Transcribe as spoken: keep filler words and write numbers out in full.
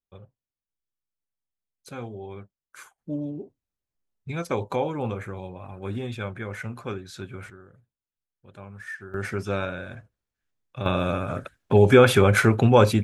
呃，在我初，应该在我高中的时候吧，我印象比较深刻的一次就是，我当时是在，呃，我比较喜欢吃宫保鸡